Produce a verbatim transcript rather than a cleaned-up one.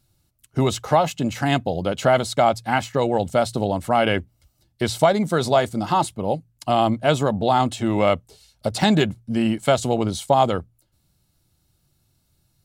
who was crushed and trampled at Travis Scott's Astroworld Festival on Friday, is fighting for his life in the hospital. Um, Ezra Blount, who uh, attended the festival with his father,